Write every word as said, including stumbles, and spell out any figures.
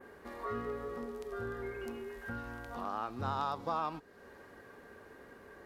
Она вам